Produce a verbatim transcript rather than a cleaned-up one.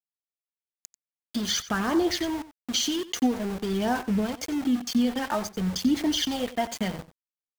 Die spanischen Skitourengeher wollten die Tiere aus dem tiefen Schnee retten.